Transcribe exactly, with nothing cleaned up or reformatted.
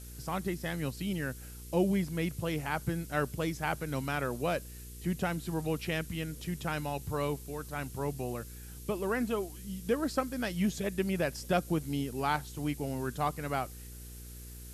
Asante Samuel Senior always made play happen or plays happen no matter what. Two-time Super Bowl champion, two-time All-Pro, four-time Pro Bowler. But Lorenzo, there was something that you said to me that stuck with me last week when we were talking about